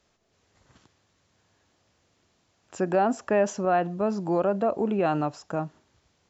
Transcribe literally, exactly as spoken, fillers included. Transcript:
цыганская свадьба с города ульяновска